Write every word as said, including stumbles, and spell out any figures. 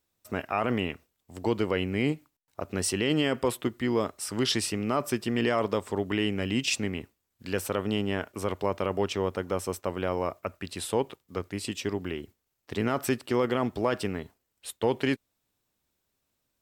армии в годы войны от населения поступило свыше семнадцати миллиардов рублей наличными. Для сравнения, зарплата рабочего тогда составляла от пятисот до тысячи рублей. тринадцать килограмм платины, сто тридцать